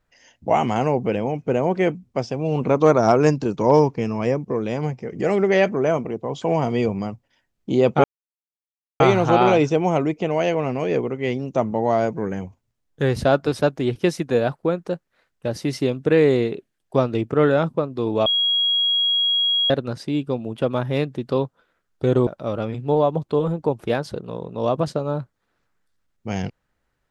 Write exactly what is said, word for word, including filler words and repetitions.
Guau, mano, esperemos, esperemos que pasemos un rato agradable entre todos, que no hayan problemas, que yo no creo que haya problemas, porque todos somos amigos, mano. Y después que nosotros le Ajá, decimos a Luis que no vaya con la novia, yo creo que ahí tampoco va a haber problema. exacto, exacto. Y es que si te das cuenta, casi siempre cuando hay problemas, cuando va así, con mucha más gente y todo, pero ahora mismo vamos todos en confianza, no, no va a pasar nada. Bueno.